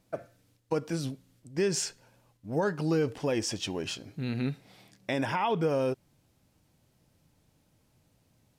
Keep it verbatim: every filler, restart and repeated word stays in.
But this this work, live, play situation, mm-hmm. and how does